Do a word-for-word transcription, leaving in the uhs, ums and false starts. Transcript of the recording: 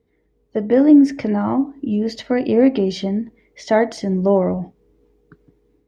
The Billings Canal, used for irrigation, starts in Laurel.